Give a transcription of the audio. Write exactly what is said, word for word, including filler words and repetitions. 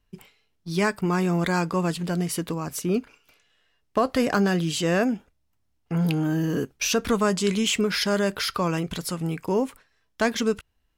jak mają reagować w danej sytuacji. Po tej analizie yy, przeprowadziliśmy szereg szkoleń pracowników, tak żeby